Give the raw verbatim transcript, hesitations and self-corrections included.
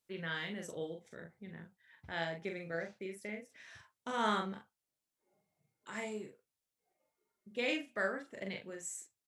fifty-nine is old for, you know, uh, giving birth these days. Um, I gave birth and it was